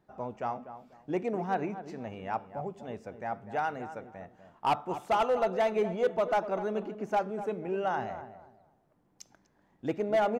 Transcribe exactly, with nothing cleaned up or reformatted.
पहुंचाऊं, लेकिन वहां रीच नहीं है, आप पहुंच नहीं सकते, आप जा नहीं सकते हैं, आपको सालों लग जाएंगे ये पता करने में कि किस आदमी से मिलना है। लेकिन मैं अमित